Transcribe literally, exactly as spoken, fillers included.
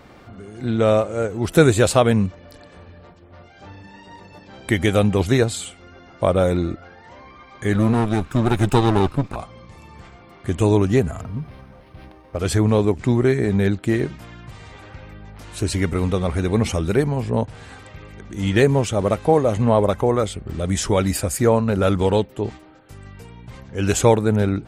La, eh, ustedes ya saben que quedan dos días para el, el uno de octubre, que todo lo ocupa, que todo lo llena, ¿no? Para ese uno de octubre en el que se sigue preguntando a la gente, bueno, ¿saldremos, no? ¿Iremos? ¿Habrá colas? ¿No habrá colas? La visualización, el alboroto, el desorden, el,